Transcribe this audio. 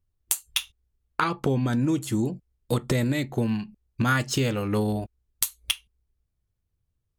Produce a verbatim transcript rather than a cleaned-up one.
Apple ma nucu otene i kom ma acel olor.